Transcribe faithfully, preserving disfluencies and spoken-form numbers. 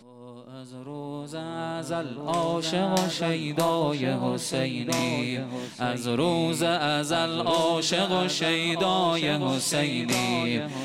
از روز ازل عاشق و شیدای حسینی، از روز ازل عاشق و شیدای حسینی.